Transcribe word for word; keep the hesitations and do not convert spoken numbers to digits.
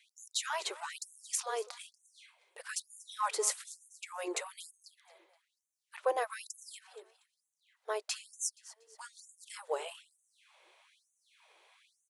Try to write slightly, because my heart is free drawing to an end. But when I write him, my tears will have their way.